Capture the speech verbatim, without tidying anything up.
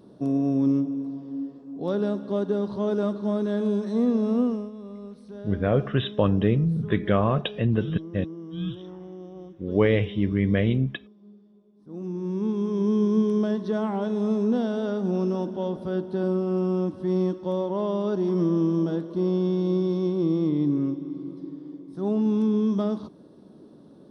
Without responding, the guard entered the tent, where he remained.